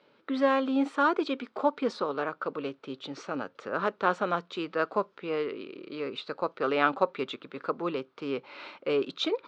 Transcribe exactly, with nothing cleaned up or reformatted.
Güzelliğin sadece bir kopyası olarak kabul ettiği için sanatı, hatta sanatçıyı da kopyayı işte kopyalayan kopyacı gibi kabul ettiği e, için